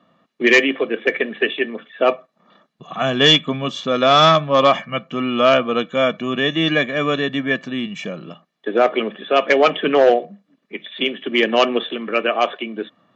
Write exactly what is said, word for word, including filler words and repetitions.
We're ready for the second session, Mufti Saab. Alaykum assalam wa rahmatullahi wa barakatuh. Ready like ever, ready battery, inshallah. Jazakallah, Mufti Saab. I want to know, it seems to be a non-Muslim brother asking this